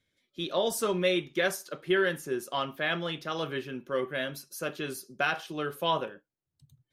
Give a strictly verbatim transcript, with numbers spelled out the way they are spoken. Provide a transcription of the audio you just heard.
He also made guest appearances on family television programs such as Bachelor Father.